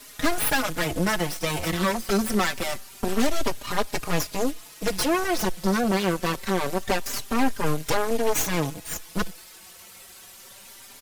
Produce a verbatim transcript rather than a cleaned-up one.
Come celebrate Mother's Day at Whole Foods Market. Ready to pop the question? The jewelers at Blue Mail dot com have got sparkle down to a science. With